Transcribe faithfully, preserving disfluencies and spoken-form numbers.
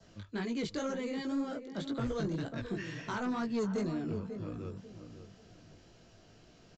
ನನಗೆ ಇಷ್ಟರವರೆಗೇನು ಅಷ್ಟು ಕಂಡು ಬಂದಿಲ್ಲ, ಆರಾಮಾಗಿ ಇದ್ದೇನೆ ನಾನು.